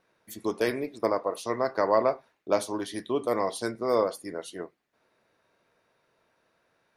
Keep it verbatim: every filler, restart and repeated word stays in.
psicotècnics de la persona que avala la sol·licitud en el centre de destinació.